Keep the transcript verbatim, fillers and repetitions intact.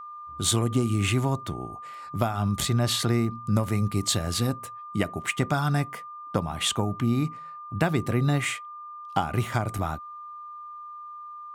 Zloději životů vám přinesli Novinky tečka cé zet Jakub Štěpánek, Tomáš Skoupí, David Ryneš a Richard Vák.